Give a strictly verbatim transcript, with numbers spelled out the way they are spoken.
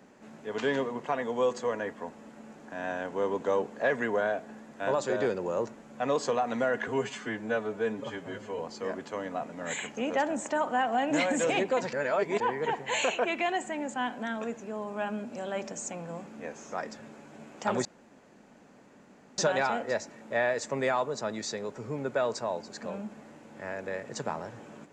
Yeah, we're doing. A, we're planning a world tour in April, uh, where we'll go everywhere. And, well, that's what uh, you do in the world. And also Latin America, which we've never been to before, so yeah. we'll be touring Latin America. He doesn't stop that one, no, does he? You've got to, oh, you do, you've got to. You're going to sing us out now with your um, your latest single. Yes. Right. Tell us about yeah, it. Yes. Uh, it's from the album. It's our new single, For Whom the Bell Tolls, it's called. Mm. And uh, it's a ballad.